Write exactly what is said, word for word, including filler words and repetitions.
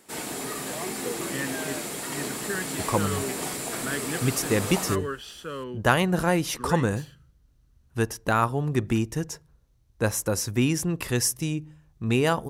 kommen. Mit der Bitte, dein Reich komme, wird darum gebetet, dass das Wesen Christi mehr